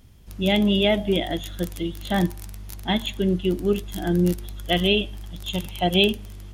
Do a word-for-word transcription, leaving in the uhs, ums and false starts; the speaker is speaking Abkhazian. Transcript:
Иани иаби азхаҵаҩцәан. Аҷкәынгьы урҭ амҩаԥҟьареи ачарҳәареи